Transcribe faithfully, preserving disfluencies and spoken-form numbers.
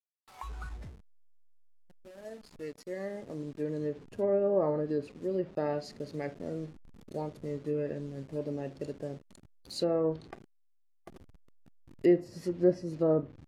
It's here. I'm doing a new tutorial. I want to do this really fast because my friend wants me to do it, and I told him I'd get it done. So it's this is the